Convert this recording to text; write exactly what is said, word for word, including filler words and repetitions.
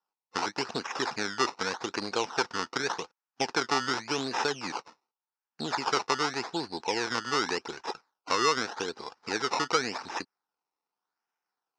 Запихнуть в тесную доску настолько некомфортного кресла мог только убежденный садист. Мне сейчас по долгу службы положено к бою готовиться. А главное, что этого, я как руками